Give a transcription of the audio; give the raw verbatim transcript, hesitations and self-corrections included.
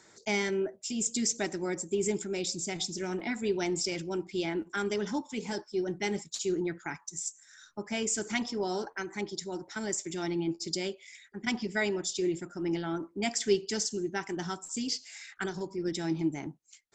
Um, please do spread the words that these information sessions are on every Wednesday at one p m and they will hopefully help you and benefit you in your practice. Okay, so thank you all, and thank you to all the panelists for joining in today. And thank you very much, Julie, for coming along. Next week, Justin will be back in the hot seat, and I hope you will join him then.